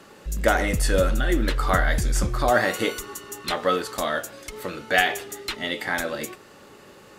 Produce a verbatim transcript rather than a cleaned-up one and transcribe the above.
got into, not even a car accident, some car had hit my brother's car from the back, and it kind of like